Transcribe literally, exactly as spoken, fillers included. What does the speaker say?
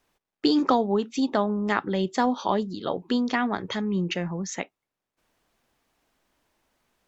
邊個會知道鴨脷洲海怡路邊間雲吞麵最好食